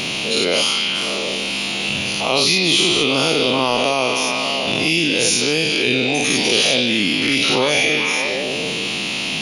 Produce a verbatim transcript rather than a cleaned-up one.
عظيم شكر هذا مع بعض ايه الاسباب اللي ممكن تخلي بيت واحد